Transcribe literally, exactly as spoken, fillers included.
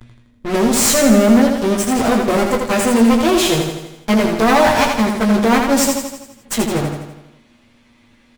No Sir Murmur easily obeyed the present invitation, and a dull echo from the darkness to him.